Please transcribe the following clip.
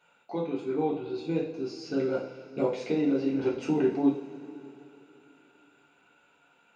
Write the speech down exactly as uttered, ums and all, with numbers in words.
kodus või looduses veetes, selle jaoks Keilas ilmselt suuri puud